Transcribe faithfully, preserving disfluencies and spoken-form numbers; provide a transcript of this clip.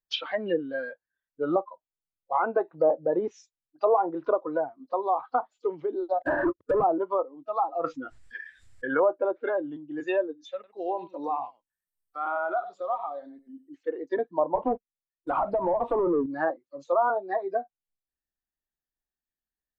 مرشحين لل... للقب، وعندك ب... باريس مطلع انجلترا كلها، مطلع استون فيلا، مطلع الليفر، ومطلع الارسنال اللي هو الثلاث فرق الانجليزيه اللي شاركوا وهو مطلعها. فلا بصراحه يعني الفرقتين اتمرمطوا لحد ما وصلوا للنهائي. فبصراحه النهائي ده